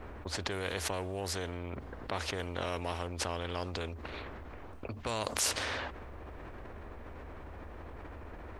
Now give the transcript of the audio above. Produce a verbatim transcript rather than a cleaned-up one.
to do it if I was in back in uh, my hometown in London. But